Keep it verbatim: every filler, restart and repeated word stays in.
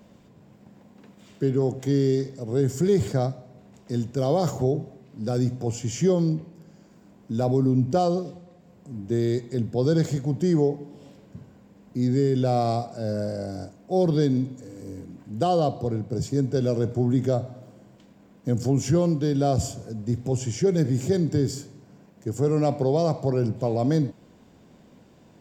pero que refleja el trabajo, la disposición, la voluntad del Poder Ejecutivo y de la eh, orden eh, dada por el Presidente de la República en función de las disposiciones vigentes que fueron aprobadas por el Parlamento.